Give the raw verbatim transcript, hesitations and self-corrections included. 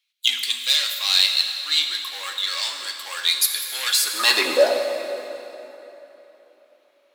You can verify and re-record your own recordings before submitting them.